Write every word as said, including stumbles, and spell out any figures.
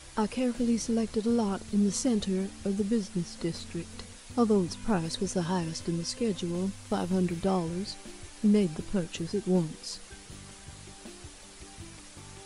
I carefully selected a lot in the center of the business district. Although its price was the highest in the schedule, five hundred dollars, made the purchase at once.